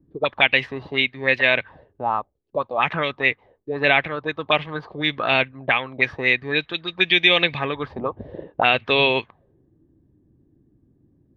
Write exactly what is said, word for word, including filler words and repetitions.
Cup কাটাইছে সেই দুই হাজার কত আঠারোতে দুই হাজার আঠারোতে তো পারফরমেন্স খুবই ডাউন গেছে, দুই হাজার চোদ্দতে যদিও অনেক ভালো করছিল। তো